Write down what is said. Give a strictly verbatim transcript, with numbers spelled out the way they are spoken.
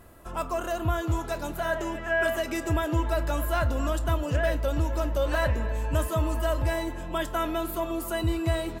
A correr mas nunca cansado, perseguido mas nunca alcançado. Nós estamos bem, tô no controlado. Não somos alguém, mas também somos sem ninguém.